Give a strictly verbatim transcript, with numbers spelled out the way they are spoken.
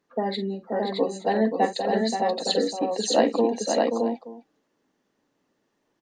Progeny particles then infect other cells to repeat the cycle.